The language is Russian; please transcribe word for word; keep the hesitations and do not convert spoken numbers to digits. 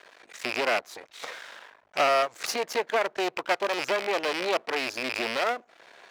Федерации. Все те карты, по которым замена не произведена,